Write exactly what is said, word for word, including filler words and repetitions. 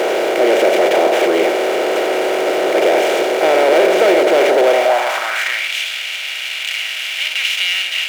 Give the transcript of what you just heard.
I guess that's my top three. I guess. I don't know, it's not even pleasurable anymore.